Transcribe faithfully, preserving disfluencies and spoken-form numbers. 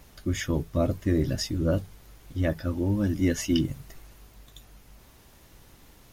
Destruyó parte de la ciudad y acabó al día siguiente.